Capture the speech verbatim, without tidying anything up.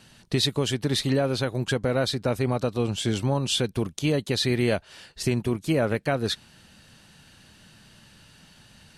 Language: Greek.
Τις είκοσι τρεις χιλιάδες έχουν ξεπεράσει τα θύματα των σεισμών σε Τουρκία και Συρία. Στην Τουρκία δεκάδες